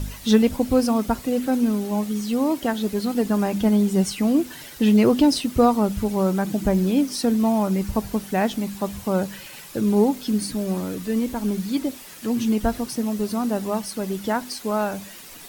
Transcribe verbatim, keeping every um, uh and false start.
Je les propose en, par téléphone ou en visio car j'ai besoin d'être dans ma canalisation. Je n'ai aucun support pour euh, m'accompagner, seulement euh, mes propres flashs, mes propres euh, mots qui me sont euh, donnés par mes guides. Donc je n'ai pas forcément besoin d'avoir soit des cartes, soit